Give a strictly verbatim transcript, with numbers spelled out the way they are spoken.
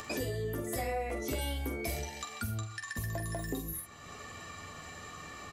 Team searching.